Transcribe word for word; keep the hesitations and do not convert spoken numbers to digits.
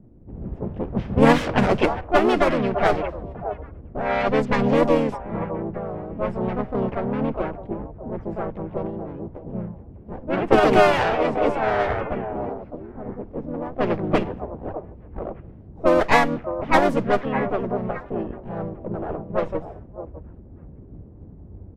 Yeah, I'm okay. Tell me about a new project. Uh, there's Bangalore Days, and uh, there's another film called Manikwati, which is out on twenty-ninth. Yeah. It's like a, it's, it's a, how is it, it's Malayalam. So, um, how is it working in the Telugu industry um, in Malayalam versus